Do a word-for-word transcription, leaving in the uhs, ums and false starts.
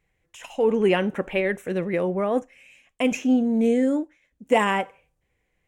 totally unprepared for the real world. And he knew that